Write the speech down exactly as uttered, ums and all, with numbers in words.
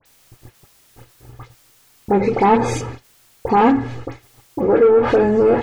mais eficaz, tá? Agora eu vou fazer